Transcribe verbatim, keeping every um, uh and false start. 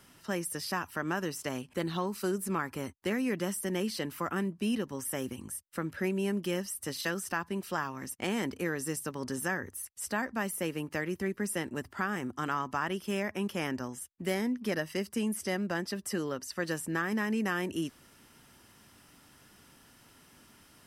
place to shop for Mother's Day than Whole Foods Market. They're your destination for unbeatable savings, from premium gifts to show-stopping flowers and irresistible desserts. Start by saving thirty-three percent with Prime on all body care and candles. Then get a fifteen-stem bunch of tulips for just nine ninety-nine each.